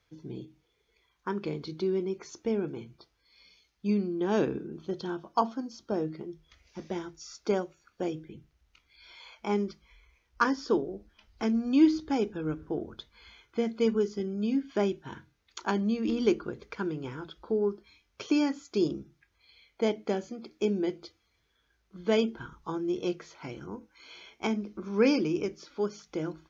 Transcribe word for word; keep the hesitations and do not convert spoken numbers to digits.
with me. I'm going to do an experiment. You know that I've often spoken about stealth vaping, and I saw a newspaper report that there was a new vapor, a new e-liquid coming out called Clear Steam that doesn't emit vapor on the exhale, and really it's for stealth